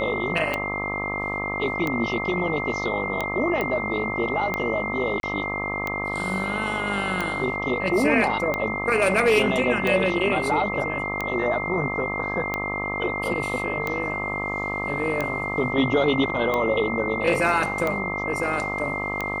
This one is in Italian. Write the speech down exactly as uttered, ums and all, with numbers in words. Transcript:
Eh. E quindi dice che monete sono? Una è da venti e l'altra è da dieci. Ah, perché eh una certo. è, quella da venti non è da dieci, ma l'altra ed è appunto che è vero, è vero. Sono più giochi di parole, indovinate. Esatto, esatto.